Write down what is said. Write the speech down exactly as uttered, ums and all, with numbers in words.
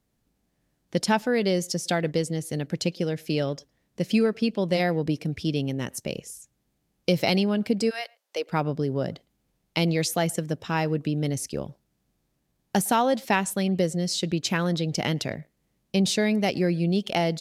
The tougher it is to start a business in a particular field, the fewer people there will be competing in that space. If anyone could do it, they probably would, and your slice of the pie would be minuscule. A solid fast lane business should be challenging to enter, ensuring that your unique edge